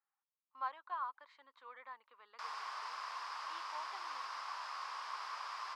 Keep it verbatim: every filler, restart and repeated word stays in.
మరొక ఆకర్షణ చూడడానికి వెళ్ళగలిగినప్పుడు ఈ కోటను